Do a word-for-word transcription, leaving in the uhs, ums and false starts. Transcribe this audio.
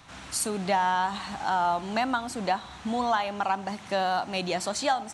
sudah uh, memang sudah mulai merambah ke media sosial.